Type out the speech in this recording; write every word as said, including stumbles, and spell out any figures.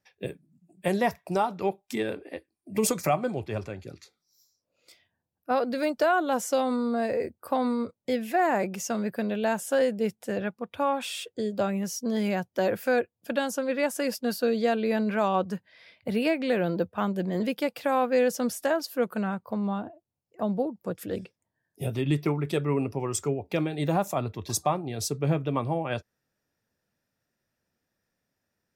en lättnad och de såg fram emot det helt enkelt. Ja, det var inte alla som kom iväg som vi kunde läsa i ditt reportage i Dagens Nyheter. För, för den som vill resa just nu så gäller ju en rad regler under pandemin. Vilka krav är det som ställs för att kunna komma ombord på ett flyg? Ja, det är lite olika beroende på var du ska åka, men i det här fallet då till Spanien så behövde man ha ett